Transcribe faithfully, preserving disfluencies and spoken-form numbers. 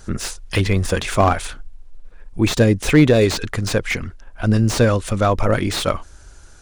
eighteen thirty-five. We stayed three days at Conception and then sailed for Valparaiso.